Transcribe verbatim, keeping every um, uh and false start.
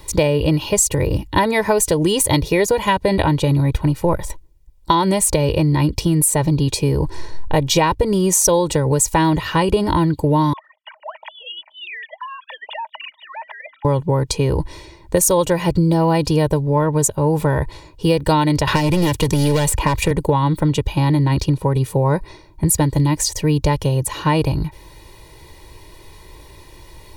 Day in history. I'm your host, Elise, and here's what happened on January twenty-fourth. On this day in nineteen seventy-two, a Japanese soldier was found hiding on Guam. World War Two. The soldier had no idea the war was over. He had gone into hiding after the U S captured Guam from Japan in nineteen forty-four and spent the next three decades hiding.